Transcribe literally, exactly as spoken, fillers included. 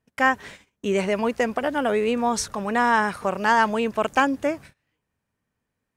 y desde muy temprano lo vivimos como una jornada muy importante.